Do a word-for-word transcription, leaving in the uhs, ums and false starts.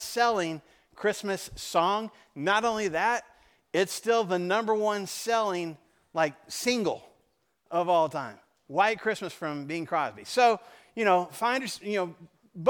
selling Christmas song. Not only that, it's still the number one selling like single of all time. White Christmas from Bing Crosby. So, you know, find, you know,